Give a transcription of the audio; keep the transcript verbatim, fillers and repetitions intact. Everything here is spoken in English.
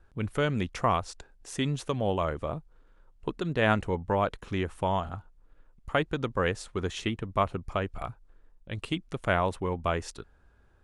When firmly trussed, singe them all over, put them down to a bright clear fire, paper the breasts with a sheet of buttered paper, and keep the fowls well basted.